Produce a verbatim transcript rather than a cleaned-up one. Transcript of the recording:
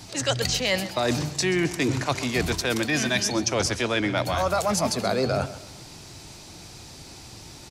He's got the chin. I do think cocky yet determined is an excellent choice if you're leaning that way. Oh, that one's not too bad either.